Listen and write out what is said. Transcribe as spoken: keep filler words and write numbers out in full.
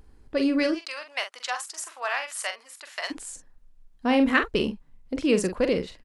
But you really do admit the justice of what I have said in his defense? I am happy, and he is acquitted.